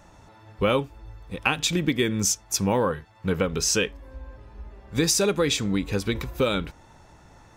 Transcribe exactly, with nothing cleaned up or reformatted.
Well, it actually begins tomorrow, November sixth. This celebration week has been confirmed